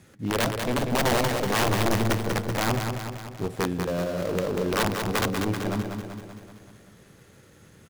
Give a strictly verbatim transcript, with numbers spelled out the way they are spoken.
كبيره في مره واحده معاها معلومه جدا في القطعه وفي واللي هو مش مجرد بيقول كلام